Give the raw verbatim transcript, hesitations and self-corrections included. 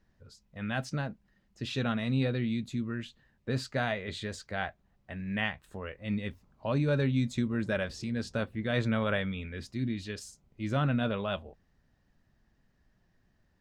And that's not to shit on any other YouTubers. This guy has just got a knack for it. And if all you other YouTubers that have seen his stuff, you guys know what I mean. This dude is just, he's on another level.